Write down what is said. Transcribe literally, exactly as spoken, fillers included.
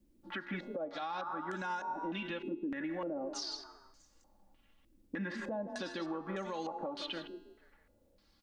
masterpiece by God, but you're not any different than anyone else, in the sense that there will be a roller coaster.